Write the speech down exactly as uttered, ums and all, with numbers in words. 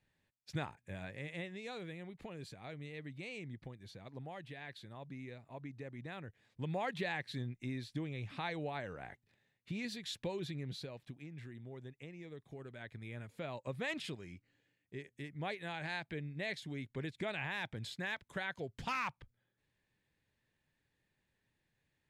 It's not. Uh, and, and the other thing, and we point this out, I mean, every game you point this out, Lamar Jackson, I'll be uh, I'll be Debbie Downer. Lamar Jackson is doing a high wire act. He is exposing himself to injury more than any other quarterback in the N F L. Eventually, it, it might not happen next week, but it's going to happen. Snap, crackle, pop.